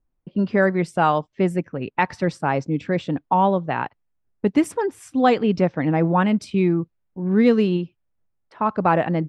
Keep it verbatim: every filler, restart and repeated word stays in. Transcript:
taking care of yourself physically, exercise, nutrition, all of that. But this one's slightly different. And I wanted to really talk about it on a